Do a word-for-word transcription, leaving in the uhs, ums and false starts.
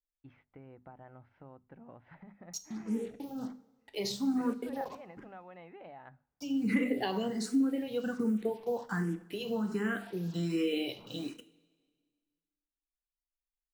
existe para nosotros. Es un modelo... Suena bien, es una buena idea. Sí, a ver, es un modelo yo creo que un poco antiguo ya de... Eh,